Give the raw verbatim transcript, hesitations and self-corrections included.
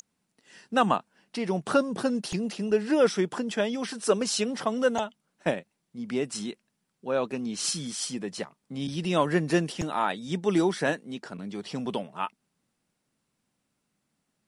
那么这种喷喷停停的热水喷泉又是怎么形成的呢？嘿，你别急，我要跟你细细的讲，你一定要认真听啊，一不留神你可能就听不懂了。